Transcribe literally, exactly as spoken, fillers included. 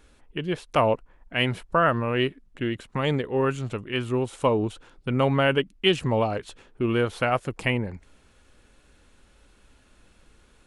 It is thought aims primarily to explain the origins of Israel's foes, the nomadic Ishmaelites who lived south of Canaan.